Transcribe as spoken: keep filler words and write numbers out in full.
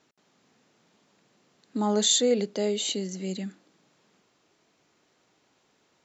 малыши и летающие звери